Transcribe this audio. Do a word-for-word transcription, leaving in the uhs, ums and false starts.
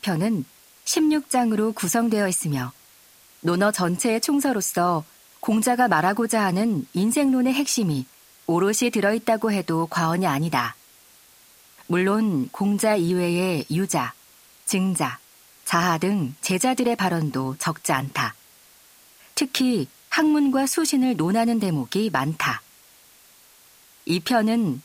편은 십육 장으로 구성되어 있으며 논어 전체의 총서로서 공자가 말하고자 하는 인생론의 핵심이 오롯이 들어있다고 해도 과언이 아니다. 물론 공자 이외의 유자, 증자, 자하 등 제자들의 발언도 적지 않다. 특히 학문과 수신을 논하는 대목이 많다. 이 편은